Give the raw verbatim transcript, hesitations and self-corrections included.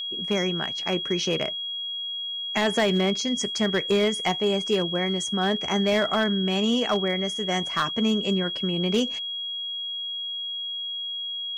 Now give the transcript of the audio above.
very much. I appreciate it. As I mentioned, September is F A S D Awareness Month, and there are many awareness events happening in your community.